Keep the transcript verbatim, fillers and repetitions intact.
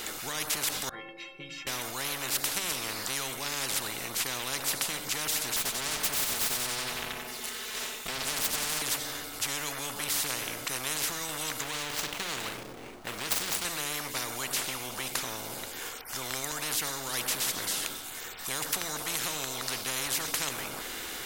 righteous branch. He shall reign as king and deal wisely, and shall execute justice and righteousness in the land. In his days Judah will be saved, and Israel will dwell securely. And this is the name by which he will be called. The Lord is our righteousness. Therefore, behold, the days are coming,